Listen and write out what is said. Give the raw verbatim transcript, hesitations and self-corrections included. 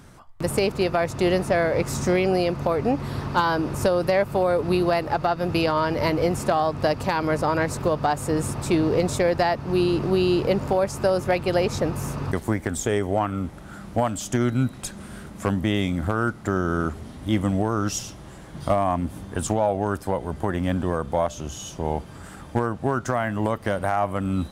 The safety of our students are extremely important, um, so therefore we went above and beyond and installed the cameras on our school buses to ensure that we, we enforce those regulations. If we can save one, one student from being hurt or even worse, um, it's well worth what we're putting into our buses. So we're, we're trying to look at having